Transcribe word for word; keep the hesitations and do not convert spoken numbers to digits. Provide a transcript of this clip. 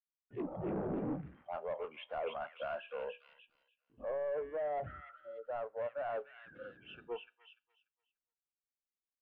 در واقع بیشتر مطرح شد و در واقع از میشه گفت